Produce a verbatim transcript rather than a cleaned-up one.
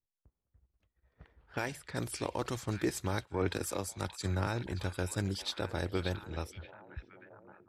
Reichskanzler Otto von Bismarck wollte es aus nationalem Interesse nicht dabei bewenden lassen.